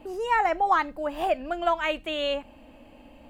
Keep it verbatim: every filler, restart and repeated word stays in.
เฮียอะไรเมื่อวานกูเห็นมึงลงไอจี